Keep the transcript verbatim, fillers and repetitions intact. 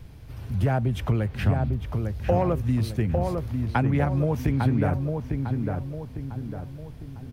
garbage collection, garbage collection, all of these things, all of these, and we have more things in that, more things in that, more things in that.